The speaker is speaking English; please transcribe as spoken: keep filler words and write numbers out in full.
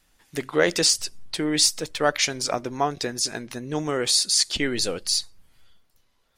The greatest tourist attractions are the mountains and the numerous ski resorts.